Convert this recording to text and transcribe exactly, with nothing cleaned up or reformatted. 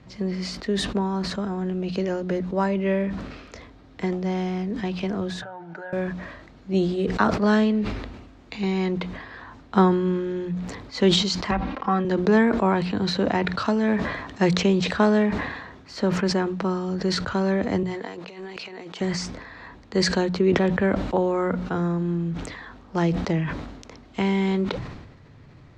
since it's too small, so I want to make it a little bit wider. And then I can also blur the outline, and um so just tap on the blur, or I can also add color, uh, change color. So for example, this color, and then again I can adjust this color to be darker or um lighter. And